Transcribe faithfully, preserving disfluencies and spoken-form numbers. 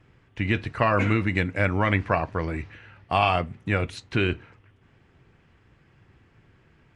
to get the car moving and, and running properly. Uh, you know, it's to